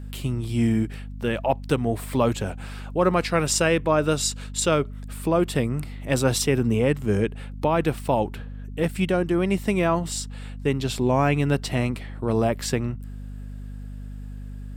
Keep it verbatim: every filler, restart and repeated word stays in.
making you the optimal floater. What am I trying to say by this? So floating, as I said in the advert, by default, if you don't do anything else, then just lying in the tank, relaxing,